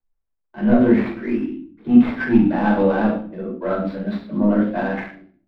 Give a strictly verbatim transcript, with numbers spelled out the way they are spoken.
Another street, each tree battle avenue runs in a similar fashion.